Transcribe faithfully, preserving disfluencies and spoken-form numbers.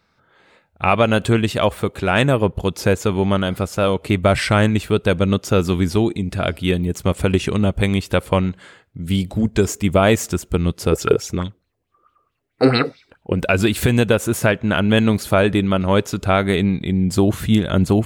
Aber natürlich auch für kleinere Prozesse, wo man einfach sagt, okay, wahrscheinlich wird der Benutzer sowieso interagieren, jetzt mal völlig unabhängig davon, wie gut das Device des Benutzers ist, ne? Mhm. Und also ich finde, das ist halt ein Anwendungsfall, den man heutzutage in in so viel an so